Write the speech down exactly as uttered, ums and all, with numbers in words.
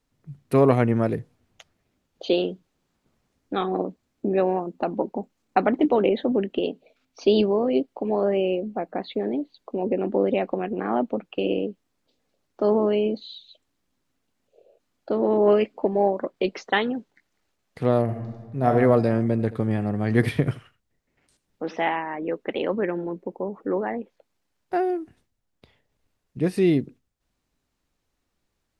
Todos los animales. Sí, no, yo tampoco. Aparte por eso, porque si voy como de vacaciones, como que no podría comer nada porque todo es, todo es como extraño. Claro. Nada, pero igual deben vender comida normal, yo creo. O sea, yo creo, pero en muy pocos lugares. Ah, yo sí.